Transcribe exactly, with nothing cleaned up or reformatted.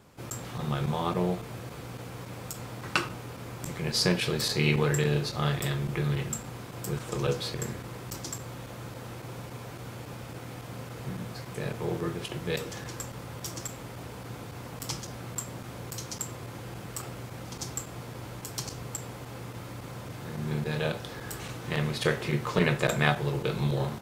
on my model, you can essentially see what it is I am doing with the lips here. Let's get that over just a bit. And move that up. And we start to clean up that map a little bit more.